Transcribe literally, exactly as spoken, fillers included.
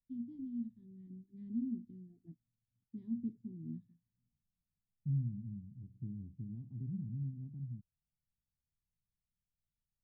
มีแค่นี้นะคะงานงานที่หนูเจอแบบในออฟฟิศของหนูนะคะอืมอืมโอเคโอเคแล้วอันนี้พี่ถามนิดนึงแล้วปัญหา